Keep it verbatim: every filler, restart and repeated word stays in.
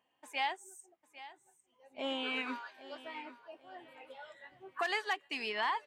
Gracias. Eh, ¿Cuál es la actividad?